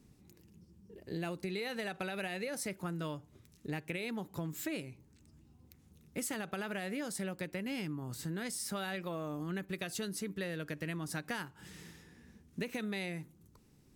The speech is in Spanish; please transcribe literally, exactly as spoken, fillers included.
La utilidad de la palabra de Dios es cuando la creemos con fe. Esa es la palabra de Dios, es lo que tenemos. No es algo, una explicación simple de lo que tenemos acá. Déjenme